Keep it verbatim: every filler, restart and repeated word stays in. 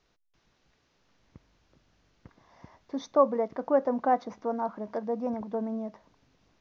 ты что блядь какое там качество нахрен когда денег в доме нет